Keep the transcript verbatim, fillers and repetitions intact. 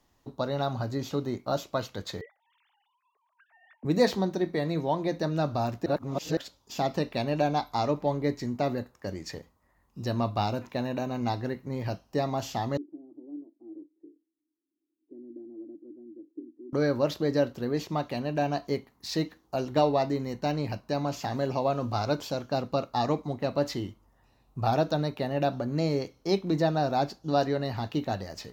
પરિણામ હજી સુધી અસ્પષ્ટ છે. વિદેશ મંત્રી પેની વોંગે તેમના ભારતીય સાથે કેનેડાના આરોપો અંગે ચિંતા વ્યક્ત કરી છે, જેમાં ભારત કેનેડાના નાગરિકની હત્યામાં સામેલ ટ્રુડોએ વર્ષ બે હજાર ત્રેવીસમાં કેનેડાના એક શીખ અલગાવવાદી નેતાની હત્યામાં સામેલ હોવાનો ભારત સરકાર પર આરોપ મૂક્યા પછી ભારત અને કેનેડા બંનેએ એકબીજાના રાજદ્વારીઓને હાંકી કાઢ્યા છે.